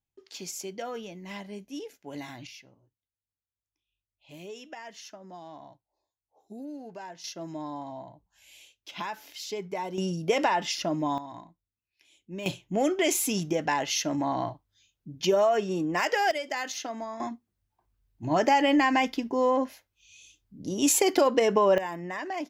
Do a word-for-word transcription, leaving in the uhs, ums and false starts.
که صدای نره دیو بلند شد. هی بر شما، هو بر شما، کفش دریده بر شما، مهمون رسیده بر شما، جایی نداره در شما. مادر نمکی گفت گیس تو ببرن نمکی.